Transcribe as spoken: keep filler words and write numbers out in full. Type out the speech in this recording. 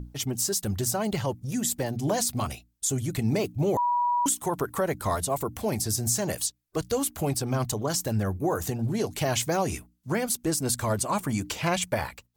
management system designed to help you spend less money so you can make more. Most corporate credit cards offer points as incentives, but those points amount to less than their worth in real cash value. Ramps Business Cards offer you cash back